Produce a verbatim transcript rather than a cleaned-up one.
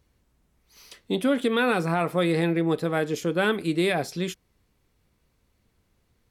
اینطور که من از حرفای هنری متوجه شدم، ایده اصلیش